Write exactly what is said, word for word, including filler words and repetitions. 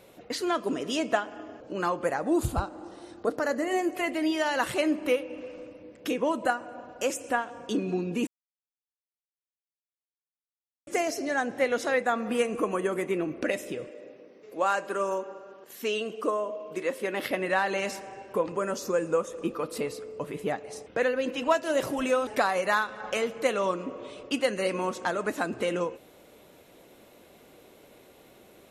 Es una comedieta, una ópera bufa, pues para tener entretenida a la gente que vota esta inmundicia. Usted, señor Antelo, sabe tan bien como yo que tiene un precio. Cuatro, cinco direcciones generales con buenos sueldos y coches oficiales. Pero el veinticuatro de julio caerá el telón y tendremos a López Antelo